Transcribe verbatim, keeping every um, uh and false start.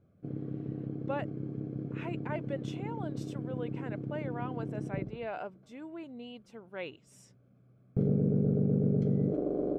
But I, I've been challenged to really kind of play around with this idea of, do we need to race?